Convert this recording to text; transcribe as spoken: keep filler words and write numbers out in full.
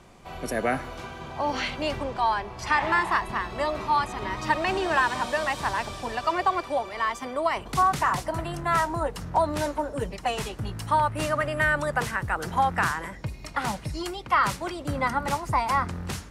เข้าใจปะโอ้ยนี่คุณกรณ์ฉันมาสะสางเรื่องพ่อฉันนะฉันไม่มีเวลามาทำเรื่องไร้สาระกับคุณแล้วก็ไม่ต้องมาถ่วงเวลาฉันด้วยพ่อกาก็ไม่ได้หน้ามืดอมเงินคนอื่นไปเปย์เด็กนี่พ่อพี่ก็ไม่ได้หน้ามืดต่างหากกับเหมือนพ่อกานะอ้าวพี่นี่กาพูดดีๆนะทำไมต้องแซะ